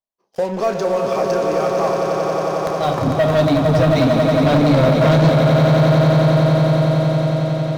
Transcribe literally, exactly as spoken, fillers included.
Home guard जवान हाजिर रहा था। परवानी